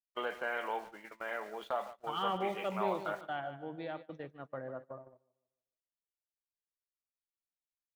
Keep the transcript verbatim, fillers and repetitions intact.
लेते हैं लोग भीड़ में, वो सब वो हाँ सब भी वो कब देखना भी हो होता है। सकता है, वो भी आपको देखना पड़ेगा थोड़ा बहुत।